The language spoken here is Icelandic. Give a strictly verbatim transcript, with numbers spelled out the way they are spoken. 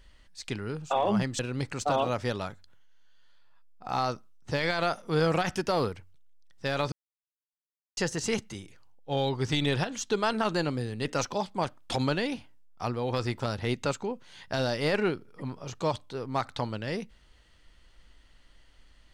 skilurðu, svona Heims er miklu stærra Já. félag að þegar að, við höfum rætt þetta áður þegar að þú Manchester City og þínir helstu menn hann inn á miðjunni, Nick Scott McTominay alveg óháð því hvað þeir heita sko eða eru Scott McTominay